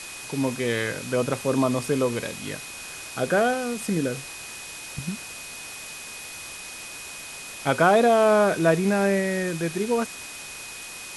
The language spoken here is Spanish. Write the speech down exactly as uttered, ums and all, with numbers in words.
como que de otra forma no se lograría. Acá similar. Ujú. Acá era la harina de, de trigo.